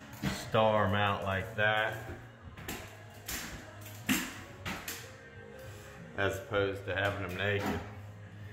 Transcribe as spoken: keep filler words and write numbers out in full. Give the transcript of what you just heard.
star mount like that, as opposed to having them naked.